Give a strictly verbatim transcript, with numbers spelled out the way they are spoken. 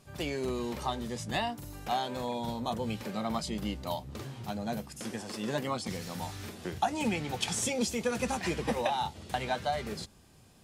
っていう感じですね。あのー、まあボミットドラマ シーディー とあの長く続けさせていただきましたけれども、うん、アニメにもキャスティングしていただけたっていうところはありがたいです。